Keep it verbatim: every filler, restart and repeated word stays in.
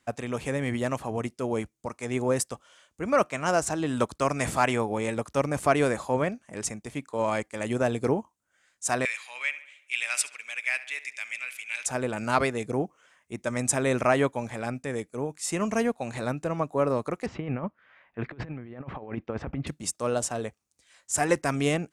la trilogía de mi villano favorito, güey. ¿Por qué digo esto? Primero que nada sale el Doctor Nefario, güey. El Doctor Nefario de joven, el científico eh, que le ayuda al Gru, sale de joven y le da su primer gadget y también al final sale la nave de Gru y también sale el rayo congelante de Gru. Si era un rayo congelante, no me acuerdo. Creo que sí, ¿no? El que usa en mi villano favorito. Esa pinche pistola sale. Sale también